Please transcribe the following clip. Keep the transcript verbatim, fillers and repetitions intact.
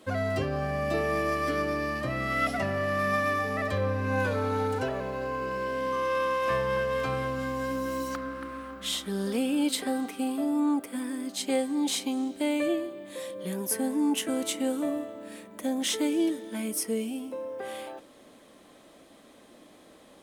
是离长亭的践行碑，两樽浊酒，等谁来醉？